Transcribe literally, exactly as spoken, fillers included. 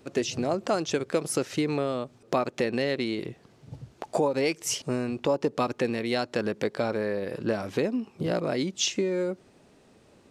Și în alta încercăm să fim parteneri corecți în toate parteneriatele pe care le avem, iar aici